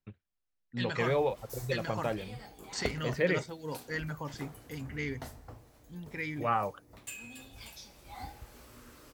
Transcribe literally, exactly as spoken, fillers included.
El lo que mejor. veo atrás de El la mejor. pantalla, ¿no? Sí, ¿En no, te lo serio? aseguro. El mejor, sí. Es increíble. Increíble. Wow.